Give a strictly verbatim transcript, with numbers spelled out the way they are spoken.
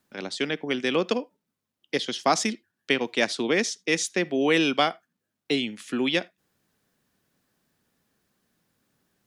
relacione con el del otro, eso es fácil, pero que a su vez este vuelva e influya